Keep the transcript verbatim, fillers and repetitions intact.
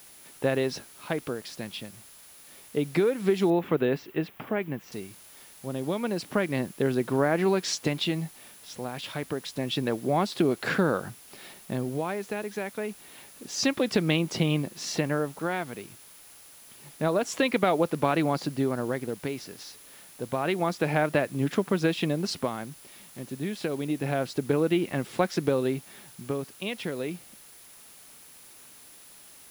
That is hyperextension. A good visual for this is pregnancy. When a woman is pregnant, there's a gradual extension slash hyperextension that wants to occur. And why is that exactly? Simply to maintain center of gravity. Now let's think about what the body wants to do on a regular basis. The body wants to have that neutral position in the spine, and to do so we need to have stability and flexibility both anteriorly